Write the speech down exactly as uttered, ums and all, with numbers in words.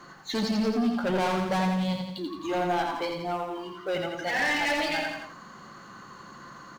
Sus hijos Nicolau, Daniel y Jonah Ben-Nouri fueron clasificados.